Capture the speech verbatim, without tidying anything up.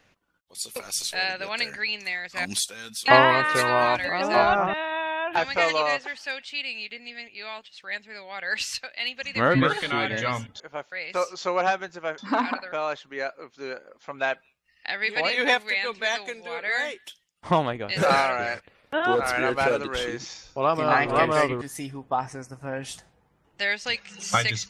What's the fastest way uh, to the get one there? In green there is Homesteads. Oh, I fell off. Oh, oh my I god, you guys are so cheating. You didn't even, you all just ran through the water. So anybody that Merc and I jumped. If I, so, so what happens if I fell, I should be out of the, from that. Everybody Why you have to go back and do it right? Oh my god. Alright. Alright, I'm out of the race. Well, I'm out, I'm out of the... to see who passes the first. There's like six just...